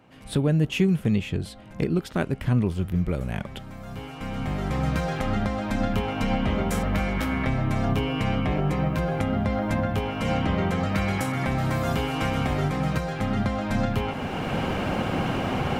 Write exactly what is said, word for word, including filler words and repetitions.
So when the tune finishes, it looks like the candles have been blown out.